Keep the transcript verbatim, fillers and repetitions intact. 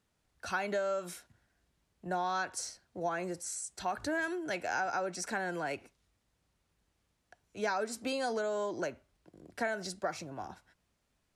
kind of not wanting to talk to him. Like, I, I would just kind of, like, yeah, I was just being a little, like, kind of just brushing him off.